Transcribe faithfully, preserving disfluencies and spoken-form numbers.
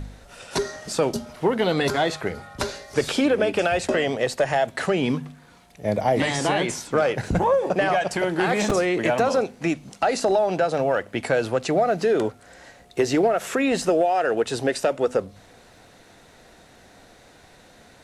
So we're going to make ice cream. The key to making ice cream is to have cream and ice. And ice, right. Now, you got two ingredients? Actually, it doesn't, the ice alone doesn't work, because what you want to do is you want to freeze the water, which is mixed up with a